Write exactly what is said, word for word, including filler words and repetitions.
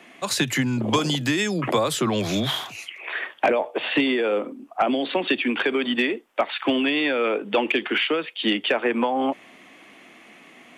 Alors, c'est une bonne idée ou pas, selon vous ? Alors, c'est, euh, à mon sens, c'est une très bonne idée parce qu'on est euh, dans quelque chose qui est carrément